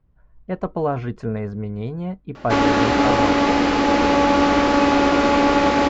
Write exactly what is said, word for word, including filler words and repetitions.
Это положительное изменение и полезный продукт.